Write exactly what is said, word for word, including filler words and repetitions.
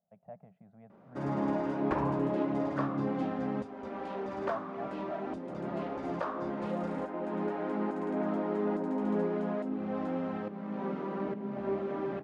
Like tech issues, we had three.